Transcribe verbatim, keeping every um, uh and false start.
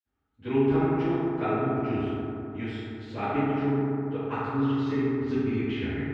دھروتھم چھُ کلمُک جُز یُس ثابت چھُ تہٕ اتھ منٛز چھِ صرف زٕ بیٖٹ شٲمِل۔